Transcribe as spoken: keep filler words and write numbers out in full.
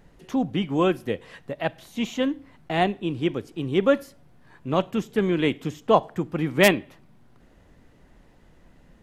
Two big words there, the abscission and inhibits. Inhibits, not to stimulate, to stop, to prevent.